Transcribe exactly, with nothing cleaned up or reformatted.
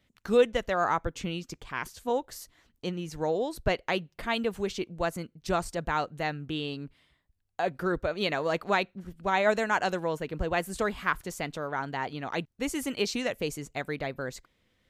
good that there are opportunities to cast folks in these roles, but I kind of wish it wasn't just about them being a group of, you know, like, why why are there not other roles they can play? Why does the story have to center around that? You know, I this is an issue that faces every diverse